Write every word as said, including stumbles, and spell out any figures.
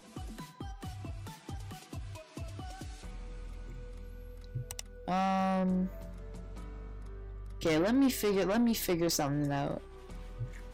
Um. Okay, let me figure. Let me figure something out.